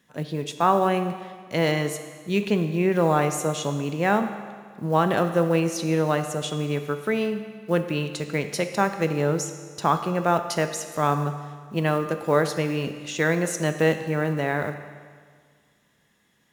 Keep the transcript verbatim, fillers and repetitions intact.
a huge following, is you can utilize social media. One of the ways to utilize social media for free would be to create TikTok videos talking about tips from, you know, the course, maybe sharing a snippet here and there